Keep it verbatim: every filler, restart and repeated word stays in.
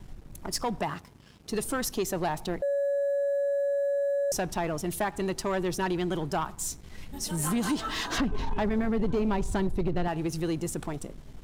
Let's go back to the first case of laughter. Subtitles. In fact, in the Torah, there's not even little dots. It's really, I, I remember the day my son figured that out. He was really disappointed.